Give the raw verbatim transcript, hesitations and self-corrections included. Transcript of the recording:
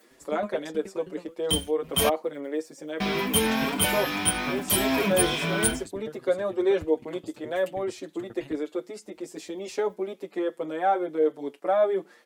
Stranka, ne, da je celo prehiteval Boruta Pahorja na lestvici najbolj in si rekel, da je za Slovence politika neudeležba v politiki. Najboljši politik je zato tisti, ki se še ni šel v politike, je pa najavil, da jo bo odpravil